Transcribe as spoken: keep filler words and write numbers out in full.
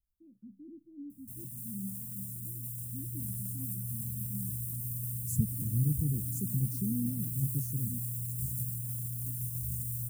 そっか、なるほど。そっか、もう治安は安定してるんだ。